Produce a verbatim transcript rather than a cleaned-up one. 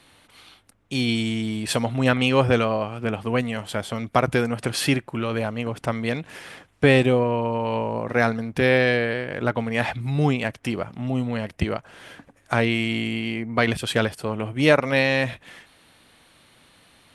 y somos muy amigos de los, de los dueños, o sea, son parte de nuestro círculo de amigos también, pero realmente la comunidad es muy activa, muy, muy activa. Hay bailes sociales todos los viernes.